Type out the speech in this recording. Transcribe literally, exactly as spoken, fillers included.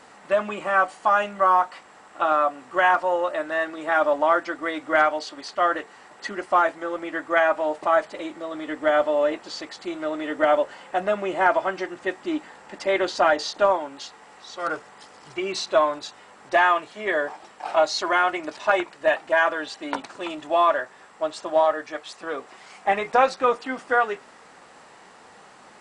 Then we have fine rock um, gravel, and then we have a larger grade gravel. So we start at two to five millimeter gravel, five to eight millimeter gravel, eight to sixteen millimeter gravel, and then we have one hundred fifty potato-sized stones, sort of these stones, down here uh, surrounding the pipe that gathers the cleaned water once the water drips through. And it does go through fairly